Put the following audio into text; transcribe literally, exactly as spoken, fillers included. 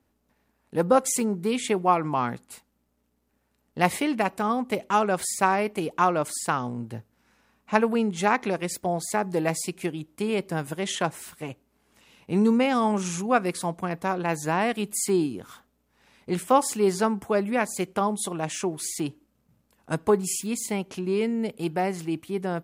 Le Boxing Day chez Walmart. La file d'attente est out of sight et out of sound. Halloween Jack, le responsable de la sécurité, est un vrai chat frais. Il nous met en joue avec son pointeur laser et tire. Il force les hommes poilus à s'étendre sur la chaussée. Un policier s'incline et baise les pieds d'un